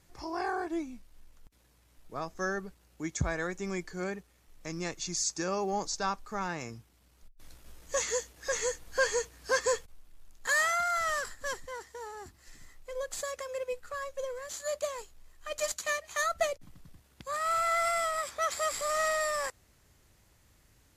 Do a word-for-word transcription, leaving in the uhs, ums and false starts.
Polarity! Well, Ferb, we tried everything we could, and yet she still won't stop crying. Ah! It looks like I'm going to be crying for the rest of the day. I just can't help it. Ah!